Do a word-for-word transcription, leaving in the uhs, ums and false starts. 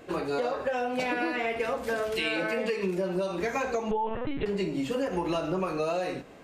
mọi người. Chốt đơn nha, chốt đơn. Chỉ chương trình thường thường các combo chương trình chỉ xuất hiện một lần thôi mọi người.